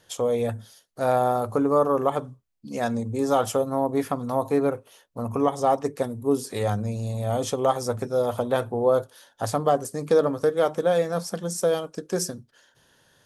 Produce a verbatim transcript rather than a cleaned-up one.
شوية. آه كل مرة الواحد يعني بيزعل شوية إن هو بيفهم إن هو كبر، وإن كل لحظة عدت كانت جزء. يعني عيش اللحظة كده، خليها جواك، عشان بعد سنين كده لما ترجع تلاقي نفسك لسه يعني بتبتسم.